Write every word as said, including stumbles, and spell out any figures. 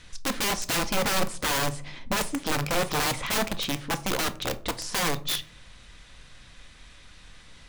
Before starting downstairs, Missus Lincoln's lace handkerchief was the object of search.